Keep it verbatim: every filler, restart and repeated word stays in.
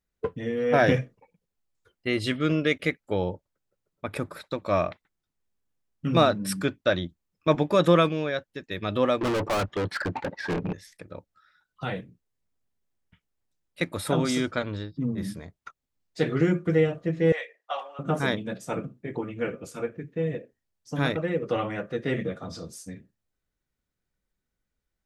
はい。えで、自分で結構、まあ、曲とか、ー、うまあ、ん。作ったり、まあ、僕はドラムをやってて、まあ、ドラムのパートを作ったりするんですけど、はい。結構あ、もうす、そういう感じうん。ですね。じゃあグループでやってて、あ、音楽活動はい。みんなでされて、ごにんぐらいとかされてて、そのはい。中でドラムやってて、みたいな感じなんですね。